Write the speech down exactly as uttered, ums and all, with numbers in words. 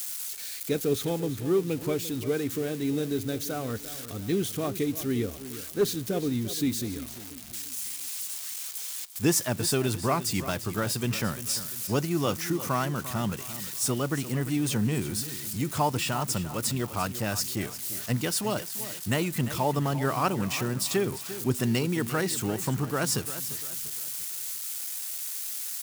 Get those home improvement questions ready for Andy Linda's next hour on News Talk eight thirty. This is W C C O. This episode is brought to you by Progressive Insurance. Whether you love true crime or comedy, celebrity interviews or news, you call the shots on what's in your podcast queue. And guess what? Now you can call them on your auto insurance too with the Name Your Price tool from Progressive.